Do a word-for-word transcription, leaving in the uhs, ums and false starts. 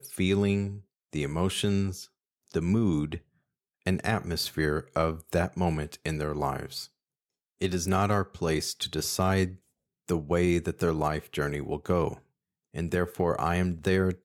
feeling, the emotions, the mood, and atmosphere of that moment in their lives. It is not our place to decide the way that their life journey will go, and therefore I am there